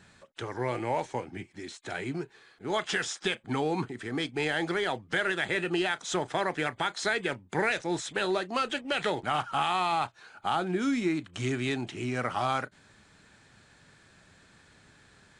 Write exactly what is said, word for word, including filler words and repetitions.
To run off on me this time. Watch your step, gnome. If you make me angry, I'll bury the head of me axe so far up your backside your breath'll smell like magic metal. Aha! I knew you'd give in to your heart.